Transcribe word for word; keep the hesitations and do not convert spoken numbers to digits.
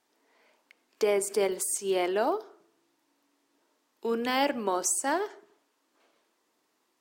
Desde el cielo, una hermosa